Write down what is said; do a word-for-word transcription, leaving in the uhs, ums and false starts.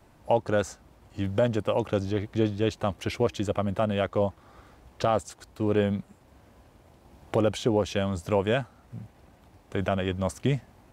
okres i będzie to okres gdzieś, gdzieś, gdzieś tam w przyszłości zapamiętany jako czas, w którym polepszyło się zdrowie tej danej jednostki.